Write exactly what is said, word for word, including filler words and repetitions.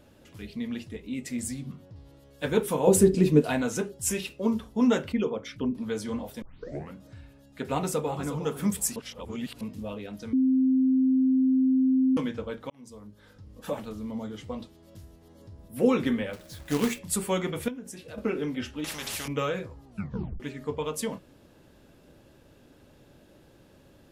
sprich nämlich der E T sieben. Er wird voraussichtlich mit einer siebzig und hundert Kilowattstunden Version auf den Markt kommen. Geplant ist aber auch eine hundertfünfzig Kilowattstunden Variante Kilometer weit kommen sollen. Da sind wir mal gespannt. Wohlgemerkt, Gerüchten zufolge befindet sich Apple im Gespräch mit Hyundai. Mögliche Kooperation.